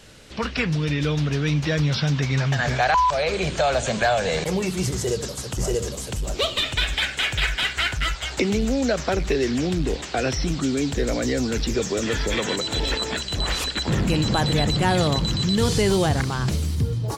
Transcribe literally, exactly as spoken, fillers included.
¿Por qué muere el hombre veinte años antes que la mujer? Al carajo él y todos los empleados de él. Es muy difícil ser heterosexual. Ser heterosexual. En ninguna parte del mundo a las cinco y veinte de la mañana una chica puede andar sola por la calle. Que el patriarcado no te duerma.